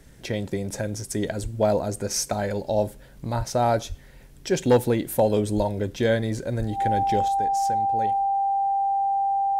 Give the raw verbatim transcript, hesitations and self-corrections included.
change the intensity as well as the style of massage. Just lovely for those longer journeys, and then you can adjust it simply